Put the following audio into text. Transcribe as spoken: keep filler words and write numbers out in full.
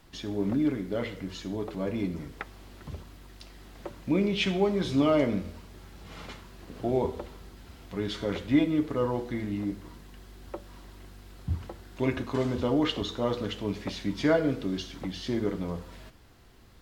всего мира и даже для всего творения. Мы ничего не знаем о происхождении пророка Ильи, только кроме того, что сказано, что он фисфитянин, то есть из северного